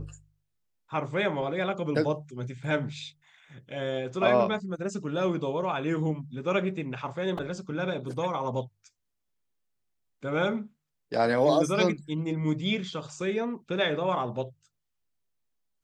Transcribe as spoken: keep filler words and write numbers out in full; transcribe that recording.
حرفيا ما هو ليه علاقه طب. بالبط ما تفهمش. آه، طول عينهم بقى اه. في المدرسه كلها ويدوروا عليهم، لدرجه ان حرفيا المدرسه كلها بقت بتدور على بط. تمام. يعني هو لدرجه اصلا. ان المدير شخصيا طلع يدور على البط.